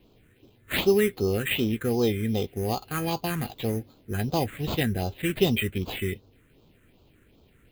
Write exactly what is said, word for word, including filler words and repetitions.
斯威格是一个位于美国阿拉巴马州兰道夫县的非建制地区。